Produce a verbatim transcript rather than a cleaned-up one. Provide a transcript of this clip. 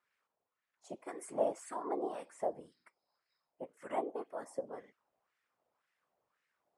Chickens lay so many eggs a week, it wouldn't be possible.